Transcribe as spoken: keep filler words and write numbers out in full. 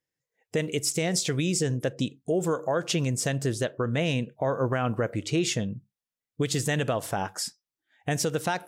then it stands to reason that the overarching incentives that remain are around reputation, which is then about facts. And so the fact